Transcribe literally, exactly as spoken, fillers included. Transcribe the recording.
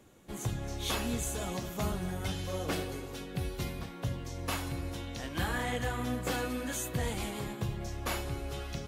She's so vulnerable, and I don't understand